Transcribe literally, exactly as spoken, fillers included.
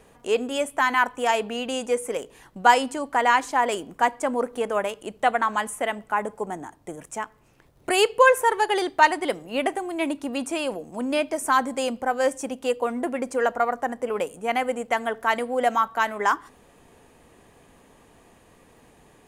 N D A സ്ഥാനാർത്ഥിയായ B D J എസിലെ ബൈജു കലാശാലയും കച്ചമുറുക്കിയതോടെ ഇത്തവണ മത്സരം കടുക്കുമെന്ന് തീർച്ച. പ്രീപോൾ സർവേകളിൽ പലതിലും ഇടതുമുന്നണിക്ക് വിജയവും മുന്നേറ്റ സാധ്യതയും പ്രവചിച്ചിരിക്കെ കൊണ്ടുപിടിച്ചുള്ള പ്രവർത്തനത്തിലൂടെ ജനവിധി തങ്ങൾക്ക് അനുകൂലമാക്കാനുള്ള